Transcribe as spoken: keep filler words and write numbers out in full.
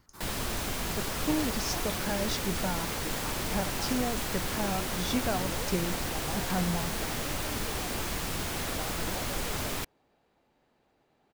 The cold stockage du bas partir de par Gigaoctet totalement.